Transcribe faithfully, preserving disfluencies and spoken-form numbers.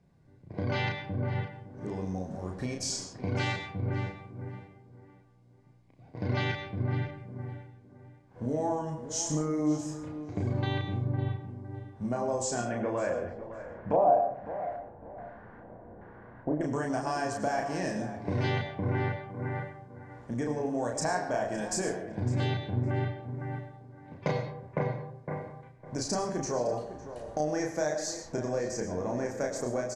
Do a little more repeats. Warm, smooth, mellow sounding delay. But we can bring the highs back in and get a little more attack back in it too. This tone control only affects the delayed signal. It only affects the wet